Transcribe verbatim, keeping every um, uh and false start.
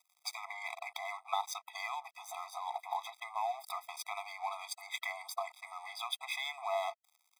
it's going to be a game with mass appeal because there is a lot of logic involved, or if it's going to be one of those niche games like Human Resource Machine where